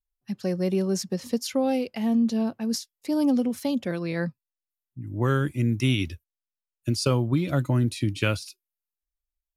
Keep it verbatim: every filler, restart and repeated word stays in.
I play Lady Elizabeth Fitzroy, and uh, I was feeling a little faint earlier. You were indeed. And so we are going to just